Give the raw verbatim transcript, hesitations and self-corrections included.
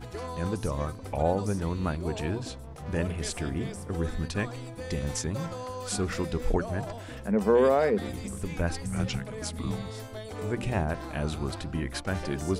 and the dog all the known languages, then history, arithmetic, dancing, social deportment, and a variety of the best magic and spells. The cat, as was to be expected, was